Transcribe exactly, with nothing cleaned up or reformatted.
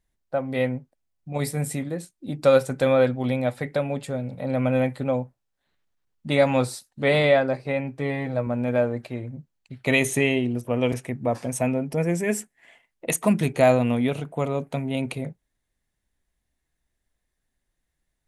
también muy sensibles y todo este tema del bullying afecta mucho en, en la manera en que uno, digamos, ve a la gente, en la manera de que, que crece y los valores que va pensando. Entonces es, es complicado, ¿no? Yo recuerdo también que